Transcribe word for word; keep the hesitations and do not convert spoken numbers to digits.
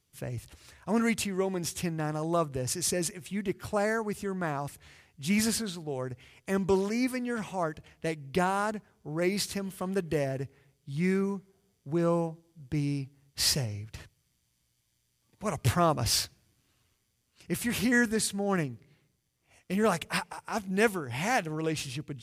faith. I want to read to you Romans ten nine. I love this. It says, if you declare with your mouth Jesus is Lord and believe in your heart that God raised him from the dead, you will be saved. What a promise. If you're here this morning and you're like, I, I've never had a relationship with